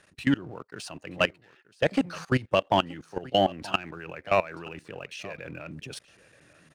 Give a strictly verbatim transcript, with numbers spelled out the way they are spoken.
computer work or something, like that could creep up on you for a long time where you're like, oh, I really feel like shit, and I'm just